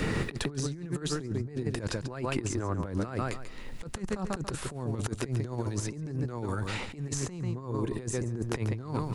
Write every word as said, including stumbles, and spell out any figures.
It was universally admitted that like is known by like, but they thought that the form of the thing known is in the knower in the same mode as in the thing known.